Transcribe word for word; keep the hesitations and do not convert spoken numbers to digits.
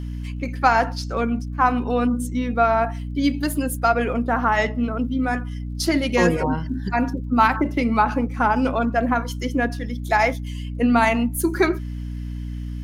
gequatscht und haben uns über die Business Bubble unterhalten und wie man chilliges oh ja. und interessantes Marketing machen kann. Und dann habe ich dich natürlich gleich in meinen zukünftigen